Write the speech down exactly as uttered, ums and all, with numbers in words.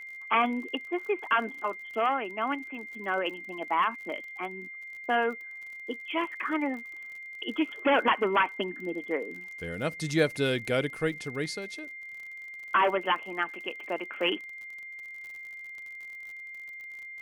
And it's just this untold story. No one seems to know anything about it. And so it just kind of, it just felt like the right thing for me to do. Fair enough. Did you have to go to Crete to research it? I was lucky enough to get to go to Crete.